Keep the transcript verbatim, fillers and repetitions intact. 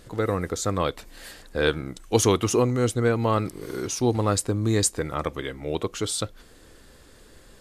Kun Veronika sanoit, osoitus on myös nimenomaan suomalaisten miesten arvojen muutoksessa.